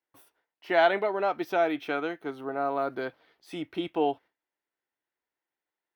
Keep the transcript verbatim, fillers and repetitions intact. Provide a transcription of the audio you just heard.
chatting, but we're not beside each other because we're not allowed to see people